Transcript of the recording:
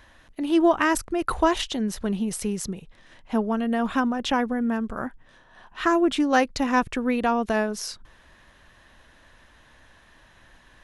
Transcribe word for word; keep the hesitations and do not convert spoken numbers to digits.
And he will ask me questions when he sees me. He'll want to know how much I remember. How would you like to have to read all those?